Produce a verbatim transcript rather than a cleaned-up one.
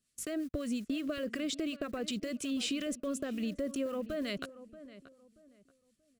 semn pozitiv al creșterii capacității și responsabilității europene.